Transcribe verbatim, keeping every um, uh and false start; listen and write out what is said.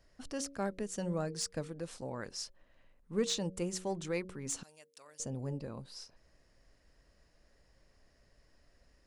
Softest carpets and rugs covered the floors. Rich and tasteful draperies hung at doors and windows.